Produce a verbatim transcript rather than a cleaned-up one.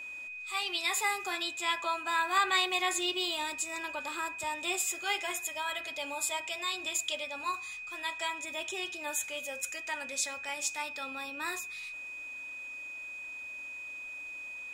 はい、皆さんこんにちは、こんばんは。マイメロ ジービーよんいちなな ことはっちゃんです。すごい画質が悪くて申し訳ないんですけれども、こんな感じでケーキのスクイーズを作ったので紹介したいと思います。